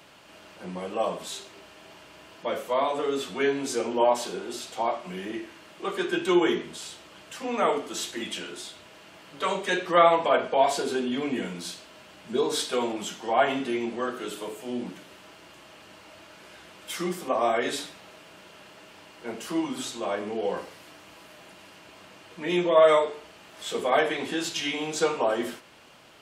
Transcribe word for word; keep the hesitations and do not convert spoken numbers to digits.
and my loves. My father's wins and losses taught me, look at the doings, tune out the speeches. Don't get ground by bosses and unions, millstones grinding workers for food. Truth lies, and truths lie more. Meanwhile, surviving his genes and life,